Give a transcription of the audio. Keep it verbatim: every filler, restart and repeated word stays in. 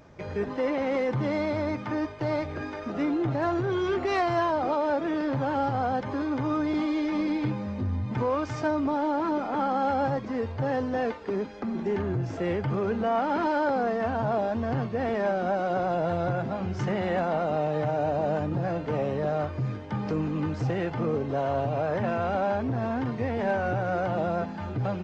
देखते देखते दिन ढल गया और रात हुई, वो समा आज तलक दिल से भुलाया न गया, हमसे आया न गया, तुमसे भुलाया न गया।